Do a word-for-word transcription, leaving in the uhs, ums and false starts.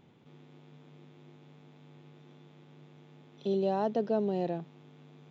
илиада гомера